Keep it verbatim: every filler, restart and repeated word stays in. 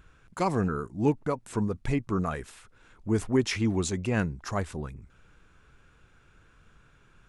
Governor looked up from the paper knife with which he was again trifling.